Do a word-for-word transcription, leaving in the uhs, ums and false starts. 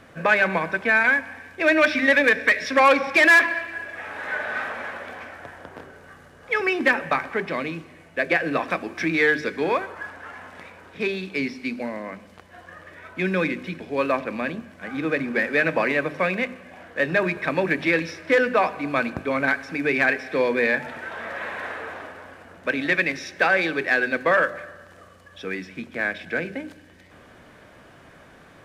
buy a motor car. You know she's living with Fitzroy Skinner? You mean that backer Johnny that got locked up about three years ago? He is the one. You know you thief a whole lot of money, and even when he went where nobody never find it. And now he come out of jail, he still got the money. Don't ask me where he had it stored where. But he living in style with Eleanor Burke. So is he cash driving?